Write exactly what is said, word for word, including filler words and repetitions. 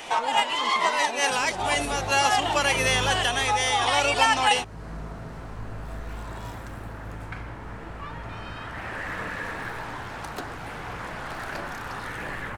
Last main ಮಾತ್ರ super ಆಗಿದೆ, ಎಲ್ಲ ಚೆನ್ನಾಗಿದೆ, ಎಲ್ಲರೂ ಬಂದು ನೋಡಿ.